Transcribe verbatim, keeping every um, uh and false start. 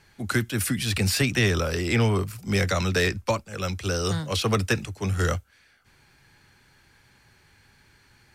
købe det fysisk, en C D, eller endnu mere gammeldags, et bånd eller en plade, mm. og så var det den, du kunne høre.